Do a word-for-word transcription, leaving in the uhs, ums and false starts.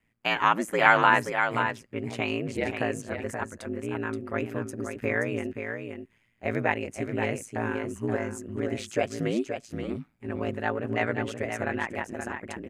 And obviously our lives our lives been changed yeah. because yeah. of this opportunity, and I'm grateful to Miz Perry and and everybody at T V S um, who has really stretched me in a way that I would have never been stretched had I not gotten this opportunity.